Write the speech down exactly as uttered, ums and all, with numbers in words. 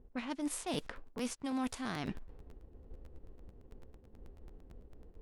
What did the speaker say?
For heaven's sake, waste no more time.